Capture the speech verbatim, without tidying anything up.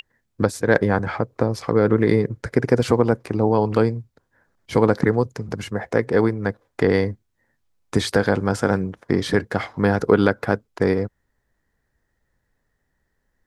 بس لا يعني حتى اصحابي قالوا لي ايه، انت كده كده شغلك اللي هو اونلاين، شغلك ريموت، انت مش محتاج قوي انك آه، تشتغل مثلا في شركة حكومية هتقول لك هات.